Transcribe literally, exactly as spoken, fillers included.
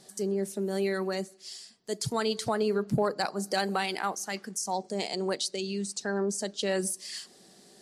And you're familiar with the twenty twenty report that was done by an outside consultant in which they used terms such as